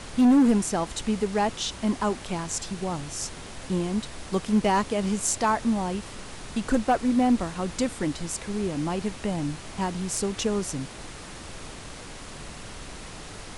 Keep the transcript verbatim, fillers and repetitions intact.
He knew himself to be the wretch and outcast he was, and, looking back at his start in life, he could but remember how different his career might have been had he so chosen.